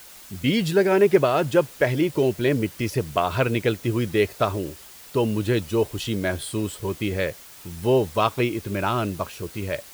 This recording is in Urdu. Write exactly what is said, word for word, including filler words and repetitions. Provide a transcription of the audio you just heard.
بیج لگانے کے بعد جب پہلی کونپلیں مٹی سے باہر نکلتی ہوئی دیکھتا ہوں تو مجھے جو خوشی محسوس ہوتی ہے وہ واقعی اطمینان بخش ہوتی ہے۔